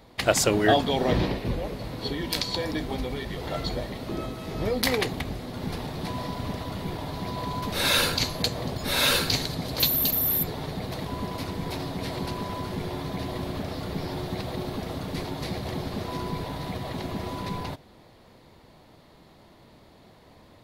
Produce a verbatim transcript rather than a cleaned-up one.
That's so weird. I'll go right away. So you just send it when the radio comes back. Will do.